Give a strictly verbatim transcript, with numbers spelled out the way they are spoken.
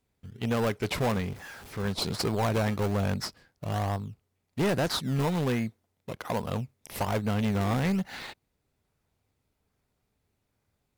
you know, like the twenty, for instance, the wide-angle lens. Um, yeah, that's normally, like, I don't know, five ninety-nine.